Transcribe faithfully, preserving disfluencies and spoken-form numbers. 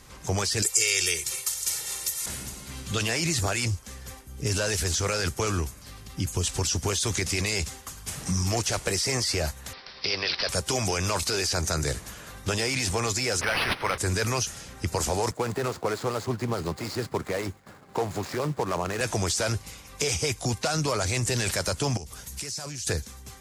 como es el E L N. Doña Iris Marín es la defensora del pueblo y pues por supuesto que tiene mucha presencia en el Catatumbo, en norte de Santander. Doña Iris, buenos días, gracias por atendernos y por favor cuéntenos cuáles son las últimas noticias porque hay confusión por la manera como están ejecutando a la gente en el Catatumbo. ¿Qué sabe usted?